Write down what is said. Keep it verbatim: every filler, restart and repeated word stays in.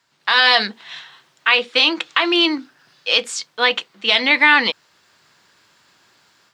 Um, I think, I mean, it's like the underground